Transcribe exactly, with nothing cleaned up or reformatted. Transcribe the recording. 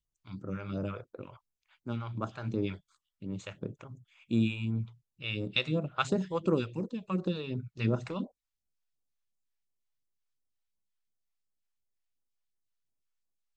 un problema grave, pero no, no, bastante bien en ese aspecto. Y eh, Edgar, ¿haces otro deporte aparte de, de básquetbol?